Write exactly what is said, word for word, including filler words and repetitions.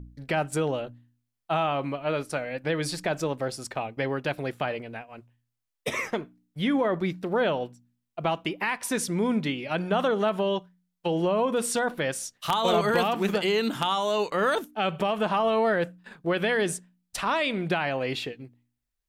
Godzilla. Um, oh, sorry, there was just Godzilla versus Kong. They were definitely fighting in that one. You are be thrilled about the Axis Mundi, another level below the surface, Hollow Earth within the, Hollow Earth, above the Hollow Earth, where there is time dilation.